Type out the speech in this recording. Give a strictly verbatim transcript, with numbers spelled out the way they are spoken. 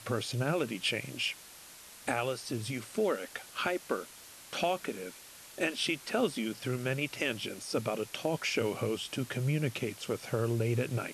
Personality change. Alice is euphoric, hyper, talkative, and she tells you through many tangents about a talk show host who communicates with her late at night.